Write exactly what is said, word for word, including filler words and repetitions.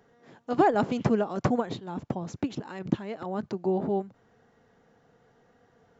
avoid laughing too loud or too much laugh pause speech like I'm tired I want to go home